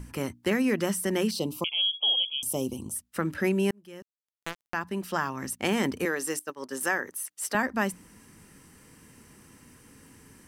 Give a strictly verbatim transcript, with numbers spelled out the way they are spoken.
They're your destination for savings. From premium gifts, shopping flowers, and irresistible desserts. Start by